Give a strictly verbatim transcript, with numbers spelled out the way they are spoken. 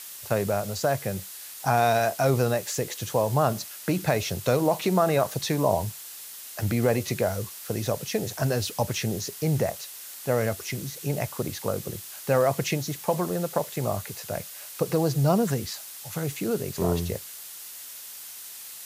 I'll tell you about in a second, uh, over the next six to twelve months. Be patient. Don't lock your money up for too long, and be ready to go for these opportunities. And there's opportunities in debt. There are opportunities in equities globally. There are opportunities probably in the property market today. But there was none of these, or very few of these mm. last year.